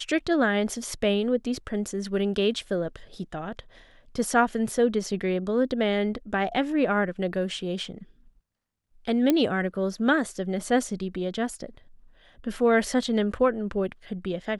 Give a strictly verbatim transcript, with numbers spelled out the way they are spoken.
strict alliance of Spain with these princes would engage Philip, he thought, to soften so disagreeable a demand by every art of negotiation. And many articles must of necessity be adjusted, before such an important point could be effected.